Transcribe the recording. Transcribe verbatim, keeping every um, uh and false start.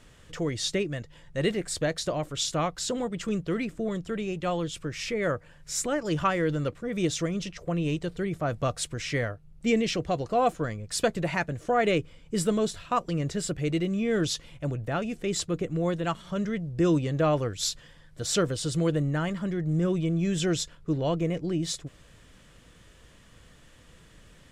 Tory's statement that it expects to offer stock somewhere between thirty-four and thirty-eight dollars per share, slightly higher than the previous range of twenty-eight to thirty-five bucks per share. The initial public offering, expected to happen Friday, is the most hotly anticipated in years and would value Facebook at more than one hundred billion dollars. The service has more than nine hundred million users who log in at least